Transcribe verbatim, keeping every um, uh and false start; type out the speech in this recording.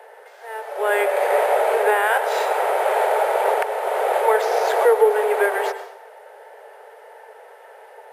Like that. More scribble than you've ever seen.